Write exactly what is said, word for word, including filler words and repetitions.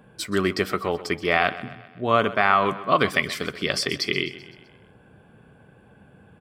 It's really difficult to get. What about other things for the P S A T?